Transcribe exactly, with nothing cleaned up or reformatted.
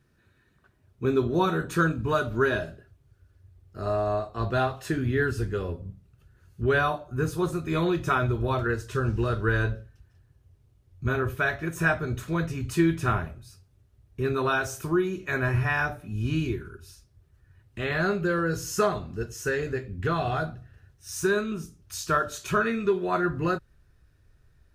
When the water turned blood red uh, about two years ago, well, this wasn't the only time the water has turned blood red. Matter of fact, it's happened twenty-two times in the last three and a half years. And there is some that say that God sends, starts turning the water blood